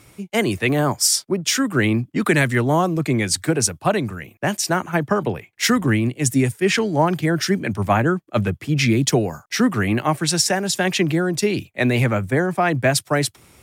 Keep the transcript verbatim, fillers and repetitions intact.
anything else. With TruGreen, you can have your lawn looking as good as a putting green. That's not hyperbole. TruGreen is the official lawn care treatment provider of the P G A Tour. TruGreen offers a satisfaction guarantee, and they have a verified best price